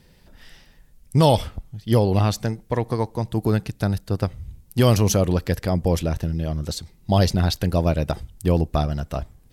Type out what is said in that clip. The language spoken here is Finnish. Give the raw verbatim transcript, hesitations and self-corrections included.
No, joulunahan sitten porukka kokoontuu kuitenkin tänne tuota Joensuun seudulle, ketkä on pois lähtenyt, niin on tässä mais nähdä sitten kavereita joulupäivänä tai